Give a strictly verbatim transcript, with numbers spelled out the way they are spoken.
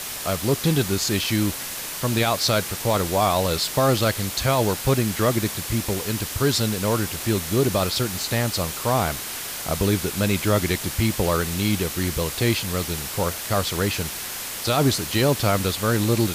I've looked into this issue from the outside for quite a while. As far as I can tell, we're putting drug-addicted people into prison in order to feel good about a certain stance on crime. I believe that many drug-addicted people are in need of rehabilitation rather than incarceration. It's obvious that jail time does very little to